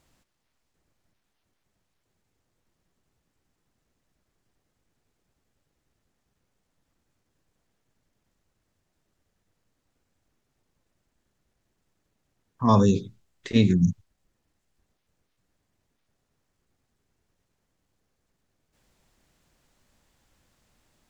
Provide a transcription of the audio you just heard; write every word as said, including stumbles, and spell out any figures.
हाँ भाई, ठीक है।